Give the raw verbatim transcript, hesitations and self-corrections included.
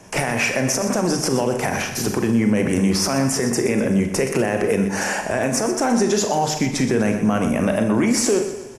cash, and sometimes it's a lot of cash to put a new, maybe a new science center in, a new tech lab in, uh, and sometimes they just ask you to donate money. And, and research